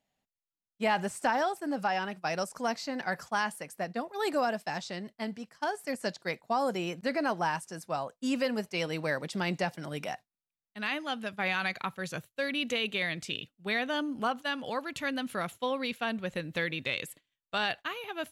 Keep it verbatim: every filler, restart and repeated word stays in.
Yeah, the styles in the Vionic Vitals collection are classics that don't really go out of fashion. And because they're such great quality, they're going to last as well, even with daily wear, which mine definitely get. And I love that Vionic offers a thirty-day guarantee. Wear them, love them, or return them for a full refund within thirty days. But I have a